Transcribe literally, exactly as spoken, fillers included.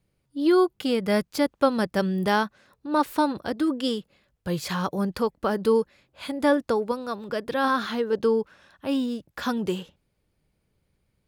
U. ꯀꯦ. ꯗ ꯆꯠꯄ ꯃꯇꯝꯗ ꯃꯐꯝ ꯑꯗꯨꯒꯤ ꯄꯩꯁꯥ ꯑꯣꯟꯊꯣꯛꯄ ꯑꯗꯨ ꯍꯦꯟꯗꯜ ꯇꯧꯕ ꯉꯝꯒꯗ꯭ꯔꯥ ꯍꯥꯏꯕꯗꯨ ꯑꯩ ꯈꯪꯗꯦ꯫